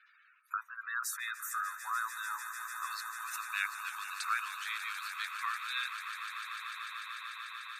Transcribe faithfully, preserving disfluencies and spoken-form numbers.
I've been a Mavs fan for a while now. I was with them back when they won the title. J D was a big part of that.